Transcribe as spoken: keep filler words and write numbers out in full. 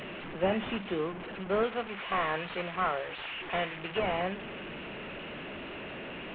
Then she took both of his hands in hers and began